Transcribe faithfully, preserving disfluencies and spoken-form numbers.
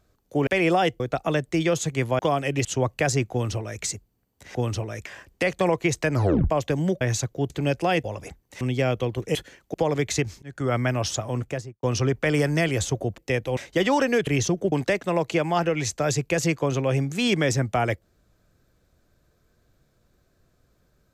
kun pelilaitteita alettiin jossakin vaiheessa edistua käsikonsoleiksi. Konsoleiksi. Teknologisten huppausten mukaisessa kuttuneet laitepolvi on jaotoltu polviksi. Nykyään menossa on käsikonsolipelien neljäs sukupolvi. Ja juuri nyt sukupun teknologia mahdollistaisi käsikonsoloihin viimeisen päälle